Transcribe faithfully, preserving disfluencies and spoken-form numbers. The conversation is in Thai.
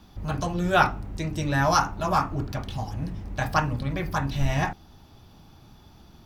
มันต้องเลือกจริงๆแล้วอะระหว่างอุดกับถอนแต่ฟันหนูตรงนี้เป็นฟันแท้